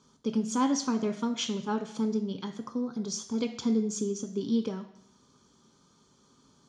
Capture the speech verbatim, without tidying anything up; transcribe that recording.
They can satisfy their function without offending the ethical and aesthetic tendencies of the ego.